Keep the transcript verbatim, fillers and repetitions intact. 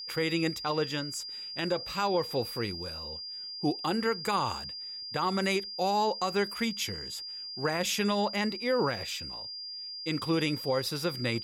trading intelligence, and a powerful free will, who under God dominate all other creatures, rational and irrational, including forces of nature